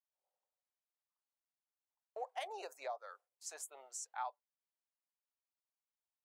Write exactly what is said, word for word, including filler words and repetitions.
or any of the other systems out